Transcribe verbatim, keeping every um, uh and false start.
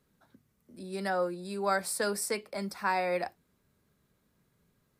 you know, you are so sick and tired